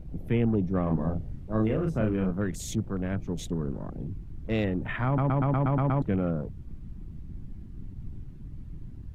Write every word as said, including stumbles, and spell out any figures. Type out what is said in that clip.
family drama. On the other side, we have a very supernatural storyline. And how how how how, how, how gonna